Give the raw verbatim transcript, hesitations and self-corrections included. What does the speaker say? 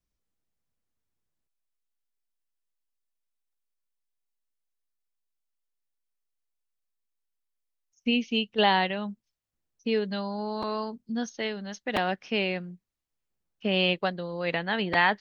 Sí, sí, claro. Si uno, no sé, uno esperaba que, que cuando era Navidad